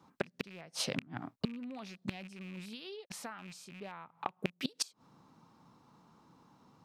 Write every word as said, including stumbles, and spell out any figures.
предприятиями. Не может ни один музей сам себя окупить